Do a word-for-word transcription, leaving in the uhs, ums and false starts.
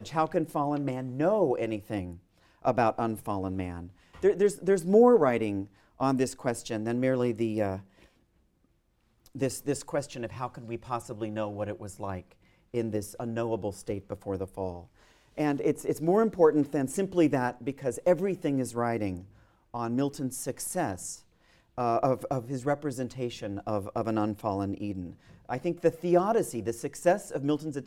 How can fallen man know anything about unfallen man? There, there's, there's more writing on this question than merely the, uh, this, this question of how could we possibly know what it was like in this unknowable state before the fall. And it's, it's more important than simply that, because everything is riding on Milton's success uh, of, of his representation of, of an unfallen Eden. I think the theodicy, the success of Milton's